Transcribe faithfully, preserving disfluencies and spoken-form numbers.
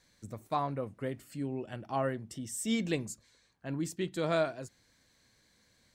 is the founder of Great Fuel and R M T Seedlings. And we speak to her as